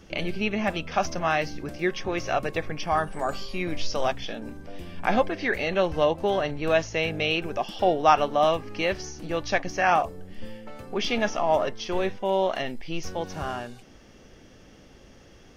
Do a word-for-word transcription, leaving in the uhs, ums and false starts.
And you can even have me customized with your choice of a different charm from our huge selection. I hope if you're into local and U S A made with a whole lot of love gifts, you'll check us out. Wishing us all a joyful and peaceful time.